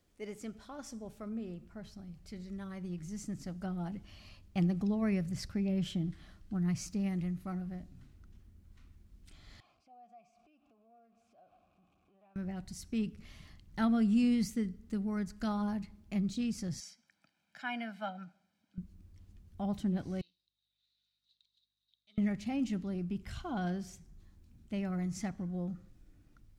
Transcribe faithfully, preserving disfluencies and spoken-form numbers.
that it's impossible for me personally to deny the existence of God and the glory of this creation when I stand in front of it. So as I speak the words uh, that I'm about to speak, I will use the, the words God and Jesus kind of um, alternately and interchangeably because they are inseparable.